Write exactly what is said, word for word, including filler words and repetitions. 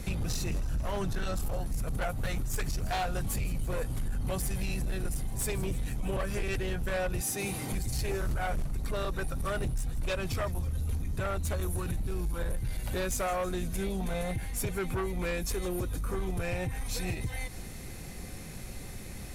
people shit. I don't judge folks about their sexuality, but most of these niggas see me more head than Valley C. Used to chill out at the club at the Onyx, got in trouble. Dante, what it do, man? That's all it do, man. Sipping brew, man. Chilling with the crew, man. Shit.